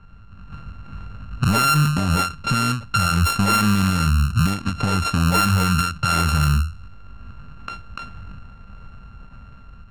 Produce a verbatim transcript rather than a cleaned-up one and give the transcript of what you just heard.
one over two times one million b equals to one hundred thousand.